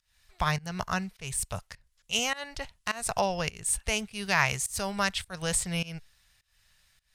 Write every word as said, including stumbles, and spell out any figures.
find them on Facebook. And as always, thank you guys so much for listening.